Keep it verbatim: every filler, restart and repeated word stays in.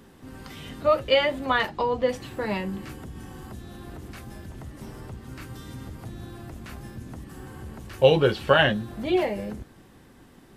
Who is my oldest friend? Oldest friend? Yeah.